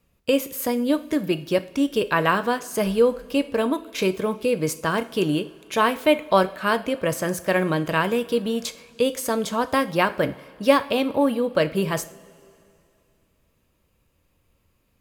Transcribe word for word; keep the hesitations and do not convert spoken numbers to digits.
इस संयुक्त विज्ञप्ति के अलावा सहयोग के प्रमुख क्षेत्रों के विस्तार के लिए ट्राइफ़ेड और खाद्य प्रसंस्करण मंत्रालय के बीच एक समझौता ज्ञापन या एम ओ यू पर भी हस्त